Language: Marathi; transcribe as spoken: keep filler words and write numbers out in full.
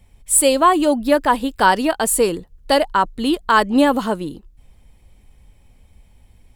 सेवायोग्य काही कार्य असेल तर आपली आज्ञा व्हावी.